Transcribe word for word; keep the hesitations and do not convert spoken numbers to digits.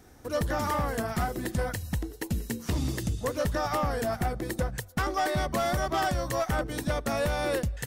Modoka oya Abidjan. Modoka oya Abidjan. Angoya boy roba yogo Abidjan baye.